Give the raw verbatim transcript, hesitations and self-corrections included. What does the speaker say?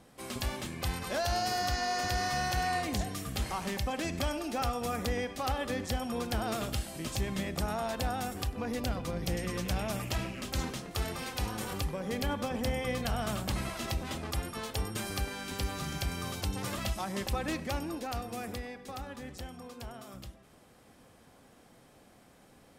आहे पड़ गंगा वहे पड़ जमुना, पीछे में धारा बहना बहेना, बहना बहेना। आहे पड़ गंगा वहे पड़ जमुना।